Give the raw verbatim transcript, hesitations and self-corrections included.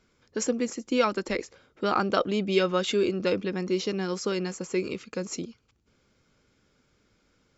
The simplicity of the tax will undoubtedly be a virtue in the implementation and also in assessing efficacy.